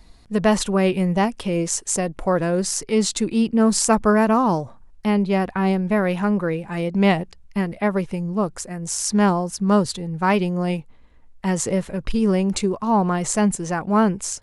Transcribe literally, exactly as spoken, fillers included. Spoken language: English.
"The best way in that case," said Porthos, "is to eat no supper at all. And yet I am very hungry, I admit, and everything looks and smells most invitingly, as if appealing to all my senses at once."